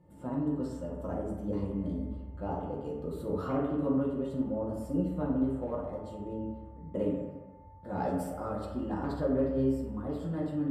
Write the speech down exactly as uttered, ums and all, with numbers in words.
Family को surprise दिया है नई कार लेके। तो सो Hartley congratulation modern Singh family for achieving dream. Guys आज की लास्ट अपडेट है इस माइलस्टोन अचीवमेंट